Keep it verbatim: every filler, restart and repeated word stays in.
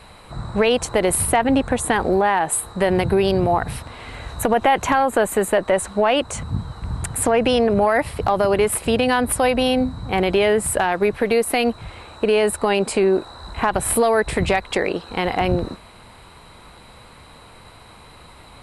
rate that is seventy percent less than the green morph. So what that tells us is that this white soybean morph, although it is feeding on soybean and it is uh, reproducing, it is going to have a slower trajectory and, and